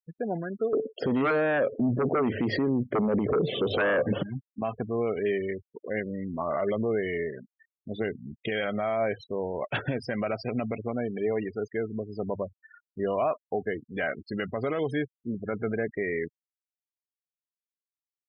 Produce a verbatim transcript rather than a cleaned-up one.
En este momento sería un poco difícil tener hijos, o sea, más que todo, eh, en, hablando de, no sé, que de nada esto, se embaraza una persona y me diga, oye, ¿sabes qué? Vas a ser papá. Y yo, ah, ok, ya, si me pasara algo así, literal tendría que